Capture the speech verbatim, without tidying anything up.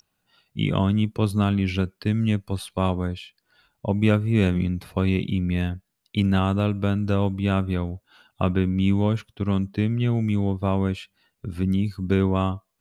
I oni poznali, że Ty mnie posłałeś. Objawiłem im Twoje imię i nadal będę objawiał, aby miłość, którą Ty mnie umiłowałeś, w nich była